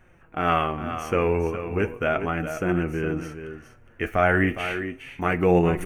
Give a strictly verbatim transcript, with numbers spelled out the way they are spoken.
Um, so with that, my incentive is if I reach my goal of